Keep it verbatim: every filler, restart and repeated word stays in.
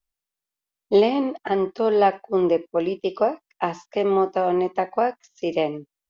Lehen antolakunde politikoak azken mota honetakoak ziren.